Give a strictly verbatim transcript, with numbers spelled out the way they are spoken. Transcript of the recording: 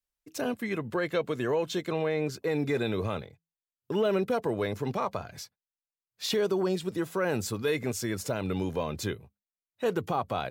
Time for you to break up with your old chicken wings and get a new honey. Lemon pepper wing from Popeyes. Share the wings with your friends so they can see it's time to move on too. Head to Popeyes